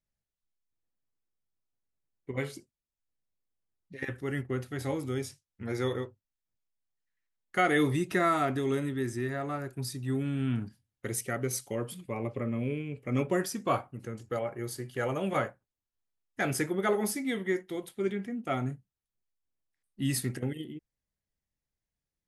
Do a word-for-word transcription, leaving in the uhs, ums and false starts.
Eu acho, é, por enquanto foi só os dois. Mas eu, eu- cara, eu vi que a Deolane Bezerra, ela conseguiu um, parece que habeas corpus que fala para não, para não participar. Então, tipo, ela, eu sei que ela não vai. É, não sei como que ela conseguiu, porque todos poderiam tentar, né? Isso, então, e,